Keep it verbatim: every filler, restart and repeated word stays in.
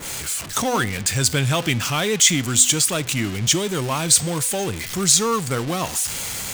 Corient has been helping high achievers just like you enjoy their lives more fully, preserve their wealth.